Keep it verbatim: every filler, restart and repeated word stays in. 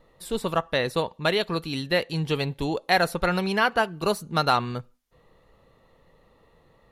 Il suo sovrappeso, Maria Clotilde, in gioventù, era soprannominata Grosse Madame.